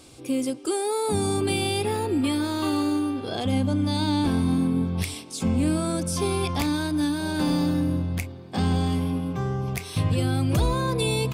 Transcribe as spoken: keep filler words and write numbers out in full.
그저 꿈이라면 whatever now 중요치 않아. I 영원히